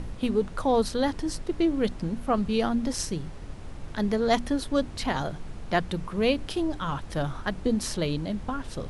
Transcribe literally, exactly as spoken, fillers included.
He would cause letters to be written from beyond the sea, and the letters would tell that the great King Arthur had been slain in battle.